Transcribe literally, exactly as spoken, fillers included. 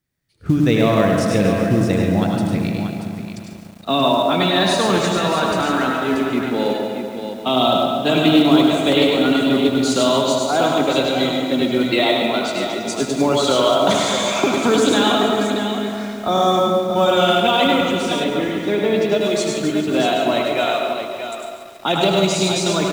who they are instead of who they want to be. Oh, I mean, I just don't want to spend a lot of time around theater people. Uh, them being like fake and unable to be themselves, I don't think that has anything to do with the acting lessons. It's, it's more so uh, personality. Um, but uh, no, I know what you're saying. There, there, there's definitely some truth to that. Like, uh, like uh, I've definitely seen some like